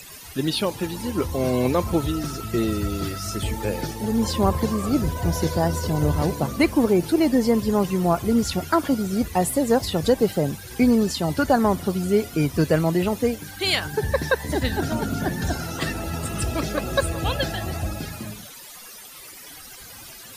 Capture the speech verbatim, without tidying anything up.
L'émission Imprévisible, on improvise et c'est super. L'émission Imprévisible, on ne sait pas si on l'aura ou pas. Découvrez tous les deuxièmes dimanches du mois l'émission Imprévisible à seize heures sur Jet F M. Une émission totalement improvisée et totalement déjantée. Rien. Ça fait du temps.